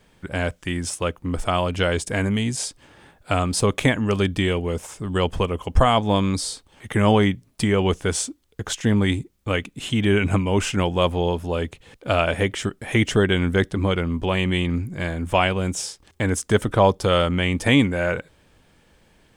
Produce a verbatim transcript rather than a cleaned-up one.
at these like mythologized enemies. Um, so it can't really deal with real political problems. It can only deal with this extremely like heated and emotional level of like uh, hatred, hatred and victimhood and blaming and violence. And it's difficult to maintain that.